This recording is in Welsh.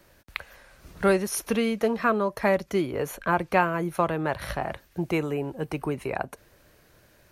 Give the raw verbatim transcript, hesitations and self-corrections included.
Roedd y stryd yng nghanol Caerdydd ar gau fore Mercher yn dilyn y digwyddiad.